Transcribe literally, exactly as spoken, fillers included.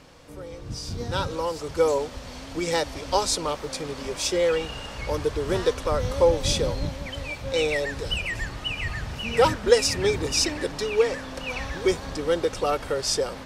Friends, not long ago, we had the awesome opportunity of sharing on the Dorinda Clark Cole Show. And God blessed me to sing a duet with Dorinda Clark herself.